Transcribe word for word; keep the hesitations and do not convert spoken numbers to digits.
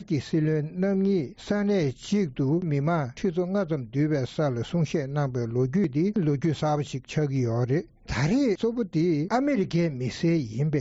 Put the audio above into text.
기실은 남이 산에 직도 미만 최종가 좀 뒤배살 송셰 남베 로규디 로규 사브식 척이 어리 다리 소부디 아메리게 미세 임베